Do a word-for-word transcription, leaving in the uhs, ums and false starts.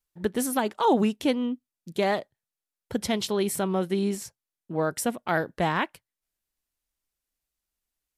But this is like, oh, we can get potentially some of these works of art back.